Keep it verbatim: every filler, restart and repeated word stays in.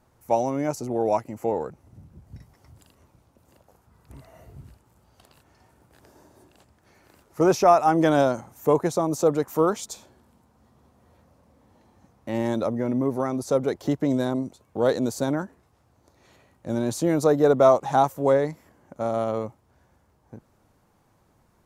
following us as we're walking forward. For this shot, I'm going to focus on the subject first, and I'm going to move around the subject, keeping them right in the center. And then as soon as I get about halfway, uh,